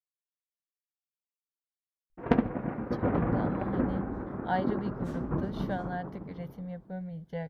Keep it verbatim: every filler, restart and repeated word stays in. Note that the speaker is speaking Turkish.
Çok da ama hani ayrı bir gruptu. Şu an artık üretim yapamayacak